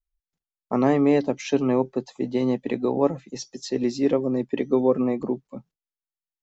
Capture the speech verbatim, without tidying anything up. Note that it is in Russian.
Она имеет обширный опыт ведения переговоров и специализированные переговорные группы.